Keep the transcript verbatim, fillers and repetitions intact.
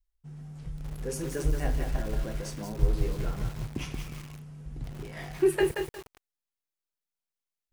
Doesn't doesn't that kind of look like a small Rosie O'Donnell? Yeah.